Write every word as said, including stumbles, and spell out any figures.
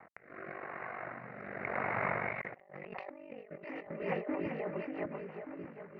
Вечные